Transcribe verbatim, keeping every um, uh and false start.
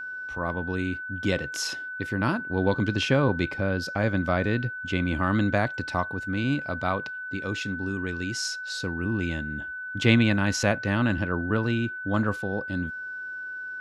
probably get it. If you're not, well, welcome to the show, because I have invited Jamie Harmon back to talk with me about the Ocean Blue release, Cerulean. Jamie and I sat down and had a really wonderful and